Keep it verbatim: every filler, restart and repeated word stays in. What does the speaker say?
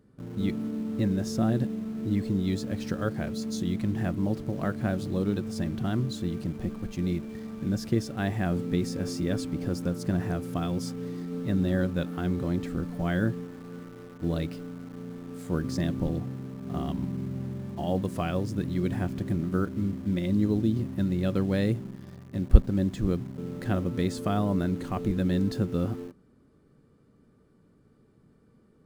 You, in this side, you can use extra archives. So you can have multiple archives loaded at the same time, so you can pick what you need. In this case, I have base S C S because that's going to have files in there that I'm going to require. Like, for example, um, all the files that you would have to convert manually in the other way and put them into a kind of a base file and then copy them into the